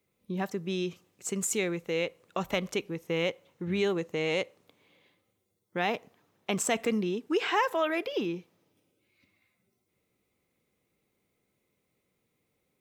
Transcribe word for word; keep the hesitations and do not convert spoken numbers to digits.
You have to be sincere with it, authentic with it, real with it, right? And secondly, we have already.